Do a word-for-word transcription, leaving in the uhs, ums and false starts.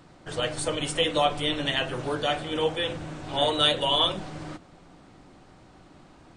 Like if somebody stayed logged in and they had their Word document open all night long,